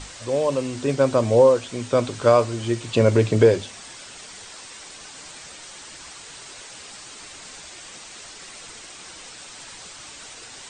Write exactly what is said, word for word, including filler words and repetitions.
dona, não tem tanta morte, não tem tanto caso do jeito que tinha na Breaking Bad.